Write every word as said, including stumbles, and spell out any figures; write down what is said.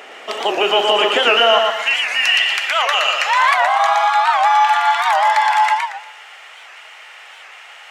Représentant le Canada,